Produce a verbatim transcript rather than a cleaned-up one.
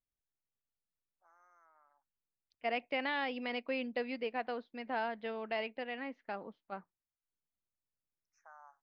Correct है ना? ये मैंने कोई इंटरव्यू देखा था, उसमें था जो डायरेक्टर है ना इसका, उसका। अच्छा।